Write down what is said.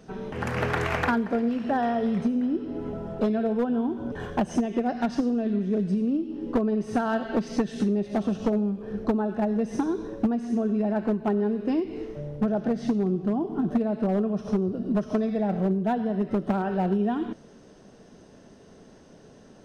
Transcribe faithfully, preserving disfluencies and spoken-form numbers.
Antoñita i Jimmy, enhorabuena. Així que ha sigut una il·lusió, Jimmy, començar aquests primers passos com, com a alcaldessa. Mai se m'olvidarà acompanyant-te. Vos aprecio un montó. A tu i a la tua dona vos, vos conec de la rondalla de tota la vida.